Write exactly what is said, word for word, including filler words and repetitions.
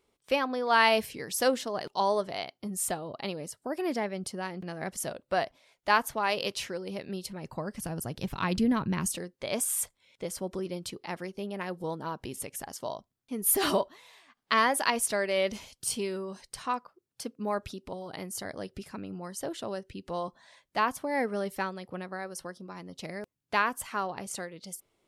family life, your social life, all of it. And so anyways, we're going to dive into that in another episode. But that's why it truly hit me to my core, because I was like, if I do not master this, this will bleed into everything and I will not be successful. And so as I started to talk to more people and start like becoming more social with people, that's where I really found like whenever I was working behind the chair, that's how I started to